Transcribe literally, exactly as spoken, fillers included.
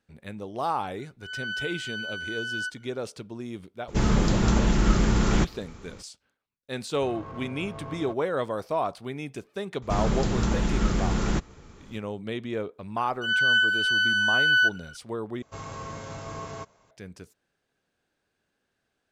And the lie, the temptation of his is to get us to believe that was you think this. And so we need to be aware of our thoughts. We need to think about what we're thinking about. You know, maybe a, a modern term for this would be mindfulness, where we into